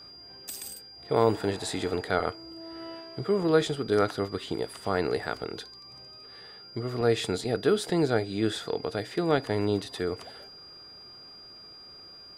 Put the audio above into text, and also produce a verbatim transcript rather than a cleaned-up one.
Come on, finish the siege of Ankara. Improve relations with the Elector of Bohemia finally happened. Improve relations, yeah, those things are useful, but I feel like I need to